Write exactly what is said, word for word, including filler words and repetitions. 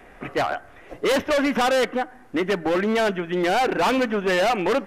ਏਸ ਤੋਂ ਅਸੀਂ ਸਾਰੇ ਇੱਕ, नहीं तो बोलियां जुदियां रंग जुदे आ मुड़